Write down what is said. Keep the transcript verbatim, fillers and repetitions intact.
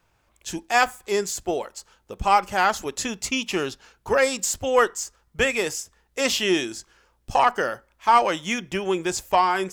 to F in Sports, the podcast where two teachers grade sports' biggest issues. Parker, how are you doing this fine